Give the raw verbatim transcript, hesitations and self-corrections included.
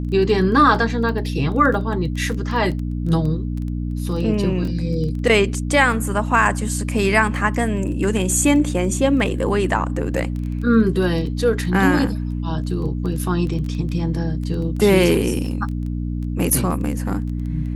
有点辣，但是那个甜味儿的话你吃不太浓，所以就会、嗯、对，这样子的话就是可以让它更有点鲜甜鲜美的味道，对不对？嗯，对，就是成都味的话、嗯、就会放一点甜甜的，就对，没错没错。